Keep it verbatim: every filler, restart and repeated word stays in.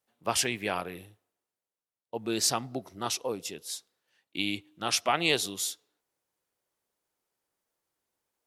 waszej wiary. Oby sam Bóg, nasz Ojciec i nasz Pan Jezus